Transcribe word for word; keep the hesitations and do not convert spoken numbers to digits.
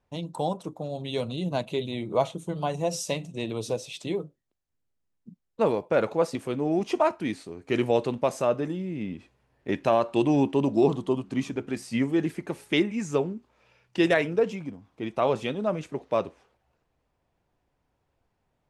Encontro com o Mjolnir, naquele. Eu acho que o filme mais recente dele, você assistiu? Não, pera, como assim? Foi no Ultimato isso. Que ele volta no passado, ele. Ele tá todo, todo gordo, todo triste, depressivo, e ele fica felizão que ele ainda é digno. Que ele tava genuinamente preocupado.